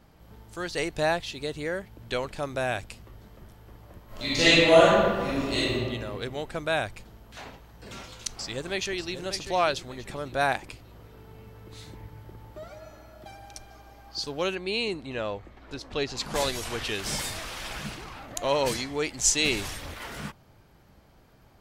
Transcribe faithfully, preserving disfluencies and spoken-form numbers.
First eight packs you get here, don't come back. You take one, it, you know, it won't come back. So you have to make sure you leave enough supplies for when you're coming back. So what did it mean, you know, this place is crawling with witches? Oh, you wait and see.